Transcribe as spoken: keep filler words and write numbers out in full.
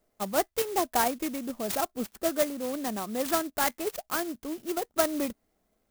ಅವತ್ತಿಂದ ಕಾಯ್ತಿದ್ದಿದ್ದು ಹೊಸ ಪುಸ್ತಕಗಳಿರೋ ನನ್ನ ಅಮೆಝಾನ್ ಪ್ಯಾಕೇಜ್ ಅಂತೂ ಇವತ್ತು ಬಂದ್ಬಿಡ್ತು.